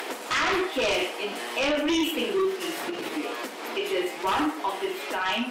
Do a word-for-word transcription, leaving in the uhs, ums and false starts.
and care in every single piece we create. It is one of its kind